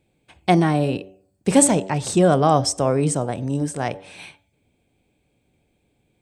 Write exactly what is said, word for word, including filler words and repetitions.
And I, because I, I hear a lot of stories or like news like